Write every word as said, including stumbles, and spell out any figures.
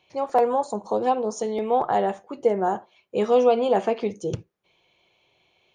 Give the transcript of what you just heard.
triomphalement son programme d'enseignement à la Kutayma et rejoignit la faculté.